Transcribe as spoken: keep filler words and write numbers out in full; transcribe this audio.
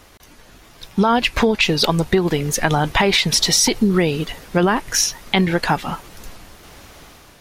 Large porches on the buildings allowed patients to sit and read, relax, and recover.